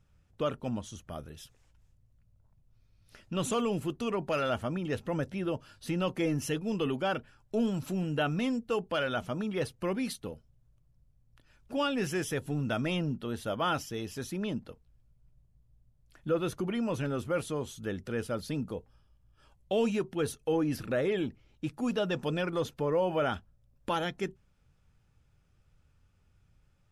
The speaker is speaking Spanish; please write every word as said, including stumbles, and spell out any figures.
actuar como sus padres. No solo un futuro para la familia es prometido, sino que en segundo lugar, un fundamento para la familia es provisto. ¿Cuál es ese fundamento, esa base, ese cimiento? Lo descubrimos en los versos del tres al cinco. Oye pues, oh Israel, y cuida de ponerlos por obra, para que